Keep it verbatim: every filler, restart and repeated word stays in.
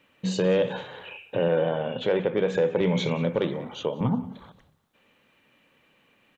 se, eh, cercare di capire se è primo o se non è primo, insomma.